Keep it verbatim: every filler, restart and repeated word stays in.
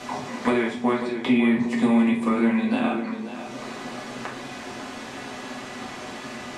whether it's worth it to you to go any further into that.